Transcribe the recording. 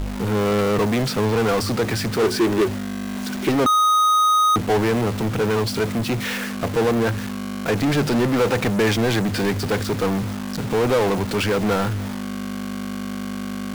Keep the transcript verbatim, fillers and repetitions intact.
robím samozrejme, ale sú také situácie, kde keď ma poviem na tom predajnom stretnutí a podľa mňa aj tým, že to nebýva také bežné, že by to niekto takto tam povedal, lebo to žiadna